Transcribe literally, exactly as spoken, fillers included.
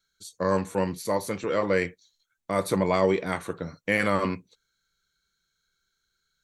um, from South Central L A uh, to Malawi, Africa. And um,